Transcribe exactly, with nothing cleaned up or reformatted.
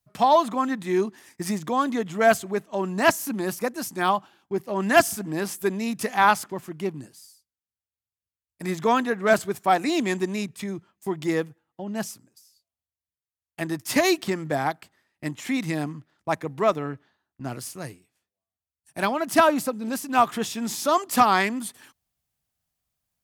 Paul is going to do is he's going to address with Onesimus, get this now, with Onesimus, the need to ask for forgiveness. And he's going to address with Philemon the need to forgive Onesimus and to take him back and treat him like a brother, not a slave. And I want to tell you something. Listen now, Christians, sometimes